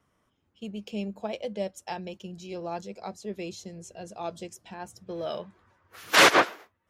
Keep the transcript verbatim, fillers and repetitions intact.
He became quite adept at making geologic observations as objects passed below.